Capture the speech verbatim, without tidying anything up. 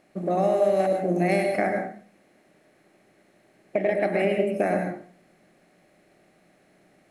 bola, boneca, quebra-cabeça.